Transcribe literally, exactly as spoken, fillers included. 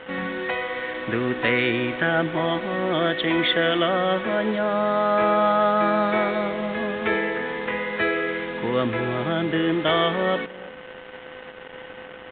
đủ tây ta bỏ trên sờ lo nhau của mùa đơn đó